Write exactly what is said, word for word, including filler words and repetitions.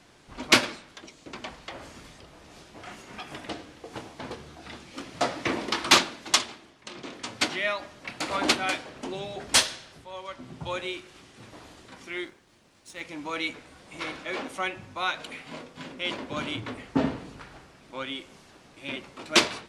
Gel, contact, low, forward, body, through, second body, head out the front, back, head, body, body, head, twice.